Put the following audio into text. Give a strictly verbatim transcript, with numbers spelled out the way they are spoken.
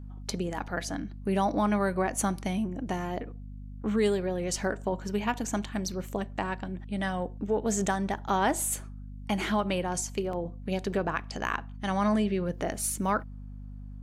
to be that person. We don't want to regret something that really, really is hurtful, because we have to sometimes reflect back on, you know, what was done to us and how it made us feel. We have to go back to that. And I want to leave you with this. Mark